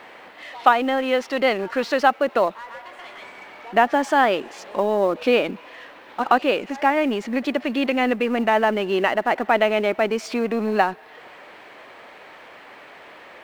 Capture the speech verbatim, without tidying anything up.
Final year student, kursus apa tu? Data science. Oh, okay. Okay, sekarang ni sebelum kita pergi dengan lebih mendalam lagi, nak dapat kepandangan daripada Shu dulu lah.